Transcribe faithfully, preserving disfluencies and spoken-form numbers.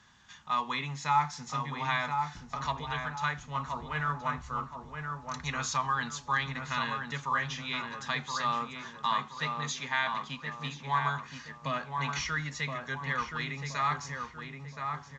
Uh, wading socks, and some uh, people have some a couple different types, one for winter, one for, for winter, one you know, summer and spring, you know, to kind of differentiate the types of um, thickness you have to keep your feet warmer. But make sure you take a good pair of wading socks.